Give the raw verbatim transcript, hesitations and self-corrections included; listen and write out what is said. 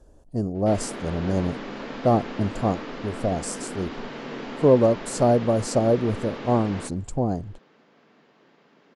In less than a minute, Dot and Tot were fast asleep, curled up side by side with their arms entwined.